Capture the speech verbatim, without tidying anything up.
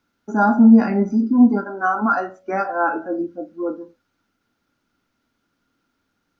besaßen hier eine Siedlung, deren Name als Gerra überliefert wurde.